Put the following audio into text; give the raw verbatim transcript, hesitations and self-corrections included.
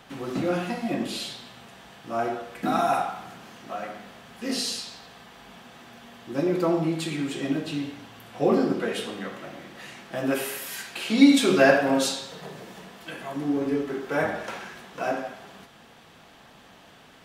with your hands, like ah, like this. Then you don't need to use energy holding the bass when you're playing. And the key to that was, if I move a little bit back, that